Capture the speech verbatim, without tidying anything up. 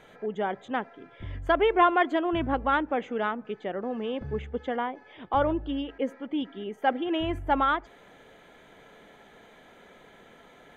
पूजा अर्चना की। सभी ब्राह्मण जनों ने भगवान परशुराम के चरणों में पुष्प चढ़ाए और उनकी स्तुति की। सभी ने समाज